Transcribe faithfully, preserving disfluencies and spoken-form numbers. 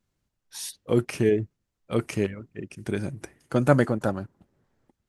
Ok, ok, ok, qué interesante. Contame, contame.